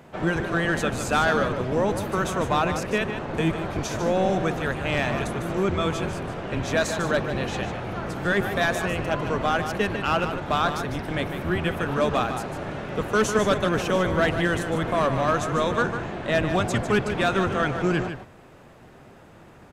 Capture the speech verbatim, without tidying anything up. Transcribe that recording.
We're the creators of Zyro, the world's first robotics kit that you can control with your hand, just with fluid motions and gesture recognition. It's a very fascinating type of robotics kit, and out of the box, and you can make three different robots. The first robot that we're showing right here is what we call our Mars rover, and once you put it together with our included